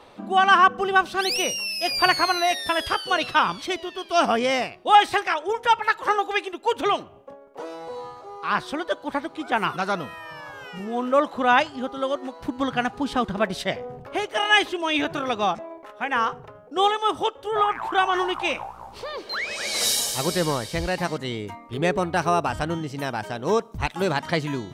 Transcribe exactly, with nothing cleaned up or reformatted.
গোৱালা সাপ বুলি ভাবছা নেকি একফালে খাব নালাগে একফালে থাপ মাৰি খাম সেইটোতো তই হয়ে ঐ চেলকা উল্টা পাল্টা কথা নকবি কিন্তু ক'ত ধলং আসলতে কথাটো কি জানা নাজানো মণ্ডল খুৰাই ইহঁতৰ লগত মোক ফুটবল কাৰণে পইচা উঠাবা দিছে সেইকাৰণে আহিছো মই ইহঁতৰ লগত হয় না নহ'লে মই শত্ৰুৰ লগত খুৰা মানুহ নেকি আগতে মই চেংৰাই থাকোঁতে ভীমে পন্তা খাৱা বাচানুৰ নিচিনা বাচানুত ভাত লৈ ভাত খাইছিলোঁ